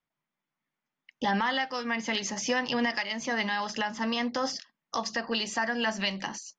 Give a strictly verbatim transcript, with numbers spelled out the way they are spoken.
La mala comercialización y una carencia de nuevos lanzamientos obstaculizaron las ventas.